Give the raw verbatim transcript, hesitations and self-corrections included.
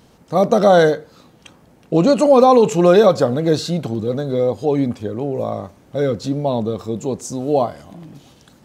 它大概，我觉得中国大陆除了要讲那个稀土的那个货运铁路啦，还有经贸的合作之外啊，